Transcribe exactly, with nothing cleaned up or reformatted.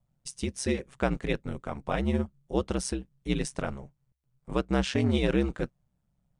инвестиции в конкретную компанию, отрасль или страну. В отношении рынка